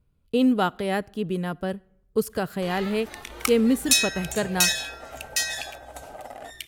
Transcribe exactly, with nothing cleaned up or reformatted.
ان واقعات کی بنا پر اس کا خیال ہے کہ مصر فتح کرنا